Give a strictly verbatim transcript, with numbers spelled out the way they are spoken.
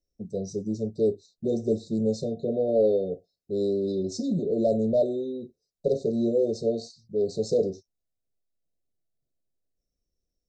Entonces dicen que los delfines son como, eh, sí, el animal preferido de esos, de esos seres.